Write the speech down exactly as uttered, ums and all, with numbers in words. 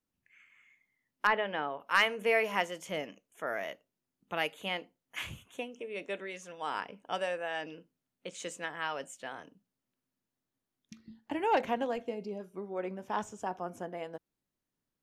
I don't know. I'm very hesitant for it, but I can't I can't give you a good reason why, other than it's just not how it's done. I don't know. I kind of like the idea of rewarding the fastest app on Sunday and the